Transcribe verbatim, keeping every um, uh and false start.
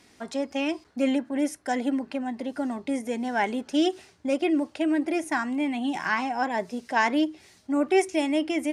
पहुंचे थे। दिल्ली पुलिस कल ही मुख्यमंत्री को नोटिस देने वाली थी, लेकिन मुख्यमंत्री सामने नहीं आए और अधिकारी नोटिस लेने की जिद